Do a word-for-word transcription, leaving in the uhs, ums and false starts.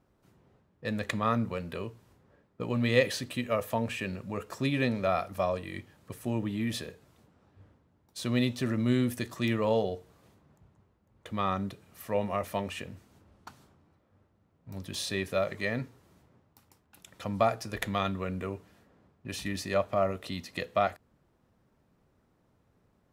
in the command window, but when we execute our function, we're clearing that value before we use it. So we need to remove the clear all command from our function. We'll just save that again. Come back to the command window, just use the up arrow key to get back.